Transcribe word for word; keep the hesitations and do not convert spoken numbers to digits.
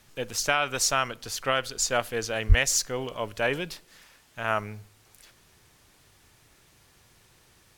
at the start of the psalm, it describes itself as a maskil of David. Um,